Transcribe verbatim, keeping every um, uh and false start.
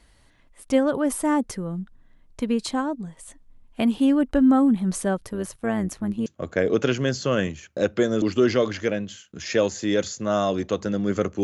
Still it was sad to him to be childless, and he would bemoan himself to his friends when he... Ok, outras menções. Apenas os dois jogos grandes, Chelsea, Arsenal e Tottenham, Liverpool,